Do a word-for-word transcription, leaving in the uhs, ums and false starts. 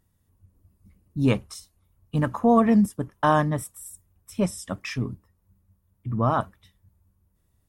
Yet, in accordance with Ernest's test of truth, it worked.